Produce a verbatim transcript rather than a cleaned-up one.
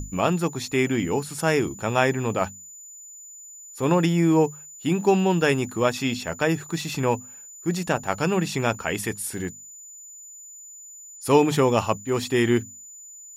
満足している様子さえ伺えるのだ。その理由を貧困問題に詳しい社会福祉士の藤田貴則氏が解説する。総務省が発表している